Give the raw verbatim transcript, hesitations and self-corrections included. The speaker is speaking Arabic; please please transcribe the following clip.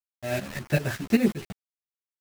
انت دخلتني في